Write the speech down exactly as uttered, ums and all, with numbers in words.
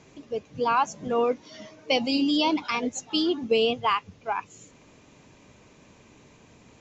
with glass floored pavilion and speedway racetrack.